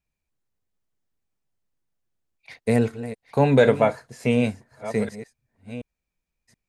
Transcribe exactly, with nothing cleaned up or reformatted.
El Cumberbatch, sí, sí.